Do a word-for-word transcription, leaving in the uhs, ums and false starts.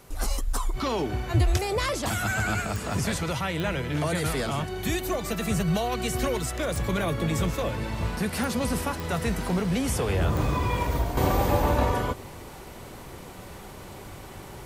Go! Det ser ut som att du heilar nu. Du ja, det är fel. Ja. Du tror också att det finns ett magiskt trollspö så kommer allt att bli som förr. Du kanske måste fatta att det inte kommer att bli så igen.